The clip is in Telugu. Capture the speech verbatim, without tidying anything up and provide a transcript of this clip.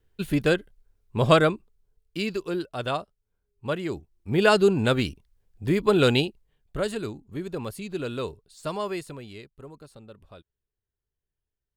ఉల్ ఫితర్, మొహర్రం, ఈద్ ఉల్ అదా మరియు మిలాదున్ నబీ ద్వీపంలోని ప్రజలు వివిధ మసీదులలో సమావేశమయ్యే ప్రముఖ సందర్భాలు.